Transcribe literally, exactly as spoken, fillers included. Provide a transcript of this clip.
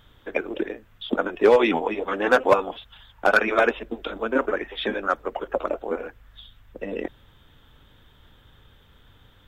que dure solamente hoy o hoy o mañana, podamos arribar a ese punto de encuentro para que se lleven una propuesta para poder eh,